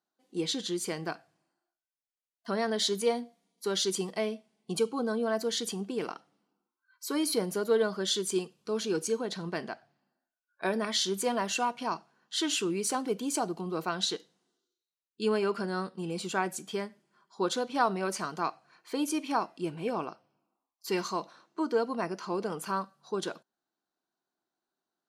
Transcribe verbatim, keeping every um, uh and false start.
也是值钱的。同样的时间，做事情 A， 你就不能用来做事情 B 了。所以选择做任何事情都是有机会成本的，而拿时间来刷票是属于相对低效的工作方式。因为有可能你连续刷了几天，火车票没有抢到，飞机票也没有了，最后不得不买个头等舱或者